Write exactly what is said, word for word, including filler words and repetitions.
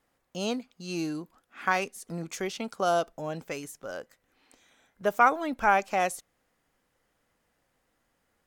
N U Heights Nutrition Club on Facebook. The following podcast